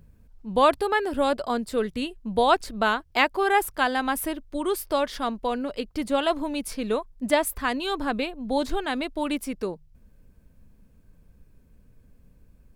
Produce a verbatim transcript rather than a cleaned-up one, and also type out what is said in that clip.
বর্তমান হ্রদ অঞ্চলটি বচ বা অ্যাকোরাস কালামাসের পুরু স্তর সম্পন্ন একটি জলাভূমি ছিল, যা স্থানীয়ভাবে বোঝো নামে পরিচিত।